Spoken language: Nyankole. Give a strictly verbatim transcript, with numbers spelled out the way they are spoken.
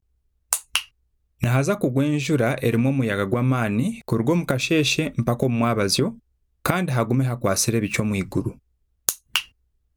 Nihaza kugwa enjura erimu omuyaga gw'amaani kuruga omu kasheeshe mpaka omu mwabazyo kandi hagume hakwatsire ebicu omu iguru.